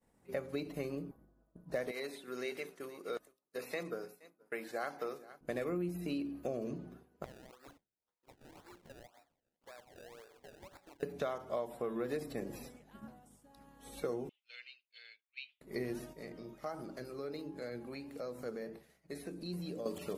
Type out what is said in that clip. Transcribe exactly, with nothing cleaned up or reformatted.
everything that is relative to uh, the symbol. For example, whenever we see Om, the talk of uh, resistance. So, learning uh, Greek is important, and learning uh, Greek alphabet is so easy also.